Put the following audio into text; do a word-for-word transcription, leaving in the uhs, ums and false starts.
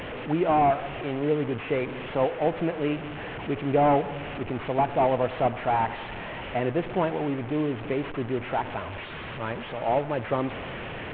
we are in really good shape. So ultimately, we can go, we can select all of our sub-tracks, and at this point what we would do is basically do a track bounce, right? So all of my drums